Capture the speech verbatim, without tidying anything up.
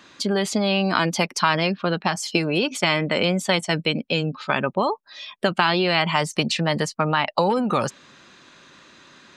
listening on Tectonic for the past few weeks, and the insights have been incredible. The value add has been tremendous for my own growth.